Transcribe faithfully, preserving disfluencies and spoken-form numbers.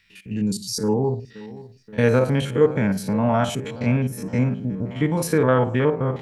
de música que você ouve, é exatamente o que eu penso. Eu não acho que tem, tem... O que você vai ouvir